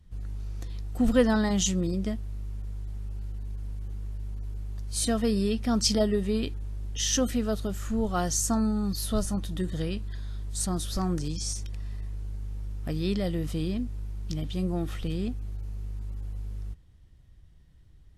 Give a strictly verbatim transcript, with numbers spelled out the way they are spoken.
Couvrez d'un linge humide. Surveillez, quand il a levé, chauffez votre four à cent soixante degrés, cent soixante-dix. Voyez, il a levé, il a bien gonflé.